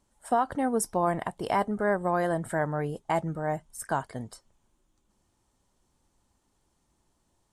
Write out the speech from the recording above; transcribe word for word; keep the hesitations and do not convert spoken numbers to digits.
Faulkner was born at the Edinburgh Royal Infirmary, Edinburgh, Scotland.